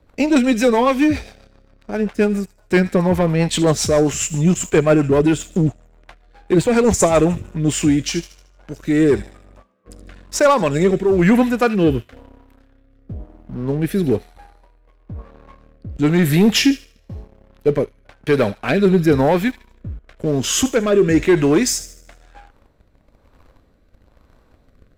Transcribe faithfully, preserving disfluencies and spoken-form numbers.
Em dois mil e dezenove, a Nintendo tenta novamente lançar os New Super Mario Bros. U. Eles só relançaram no Switch, porque... sei lá, mano, ninguém comprou o Wii U, vamos tentar de novo. Não me fisgou. dois mil e vinte... Opa, perdão, aí em dois mil e dezenove, com o Super Mario Maker dois...